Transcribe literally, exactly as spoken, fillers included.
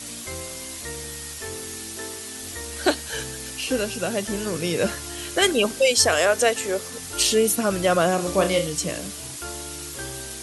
是的，是的，还挺努力的。那你会想要再去吃一次他们家吗？他们关店之前？